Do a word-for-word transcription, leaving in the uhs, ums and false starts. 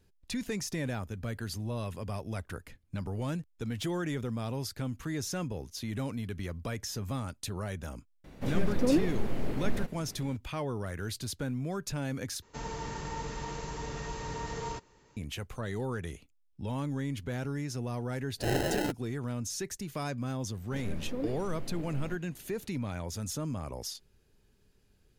Two things stand out that bikers love about Lectric. Number one, the majority of their models come pre-assembled, so you don't need to be a bike savant to ride them. Number two, Lectric wants to empower riders to spend more time exploring a priority. Long-range batteries allow riders to hit typically around sixty-five miles of range, or up to one hundred fifty miles on some models.